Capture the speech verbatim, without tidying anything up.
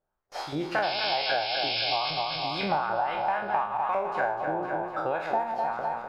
其站台的顶房以马来甘榜高脚屋和砖墙